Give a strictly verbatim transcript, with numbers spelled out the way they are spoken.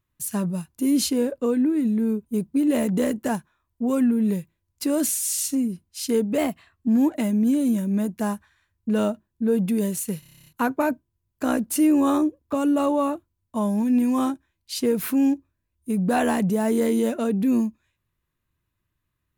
Asaba, tíí ṣe olú-ìlú ìpínlẹ̀ Delta, wó lulẹ̀ tí ó sì ṣe bẹ́ẹ̀ mú ẹ̀mí èèyàn mẹ́ta lọ lójú-ẹsẹ̀. Apá kan tí wọ́n ń kọ́ lọ́wọ́ ọ̀hún ni wọ́n ṣe fún ìgbaradì ayẹyẹ ọdún